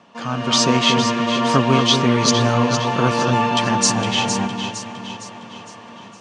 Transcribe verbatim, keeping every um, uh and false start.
Conversation for which there is no earthly translation.